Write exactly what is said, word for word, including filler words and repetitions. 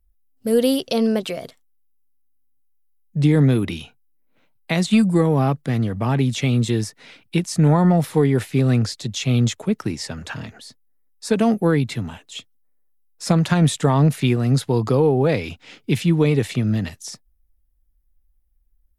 Moody in Madrid. Dear Moody, as you grow up and your body changes, it's normal for your feelings to change quickly sometimes. So don't worry too much. Sometimes strong feelings will go away if you wait a few minutes.